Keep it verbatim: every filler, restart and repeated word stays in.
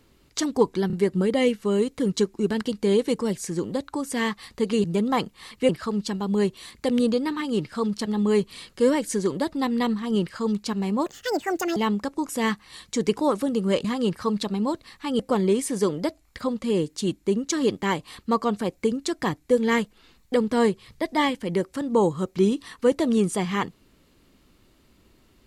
Trong cuộc làm việc mới đây với Thường trực Ủy ban Kinh tế về quy hoạch sử dụng đất quốc gia, thời kỳ nhấn mạnh việc không ba mươi, tầm nhìn đến năm hai không năm mươi, kế hoạch sử dụng đất năm năm hai nghìn không trăm hai mươi mốt đến hai nghìn không trăm hai mươi lăm cấp quốc gia. Chủ tịch Quốc hội Vương Đình Huệ hai nghìn không trăm hai mươi mốt hai nghìn quản lý sử dụng đất không thể chỉ tính cho hiện tại mà còn phải tính cho cả tương lai. Đồng thời, đất đai phải được phân bổ hợp lý với tầm nhìn dài hạn.